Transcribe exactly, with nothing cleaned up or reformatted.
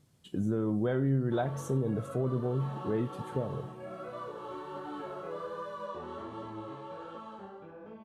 which is a very relaxing and affordable way to travel.